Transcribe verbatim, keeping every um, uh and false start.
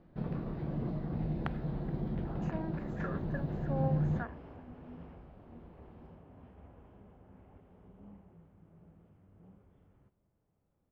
Печеньки с острым соусом.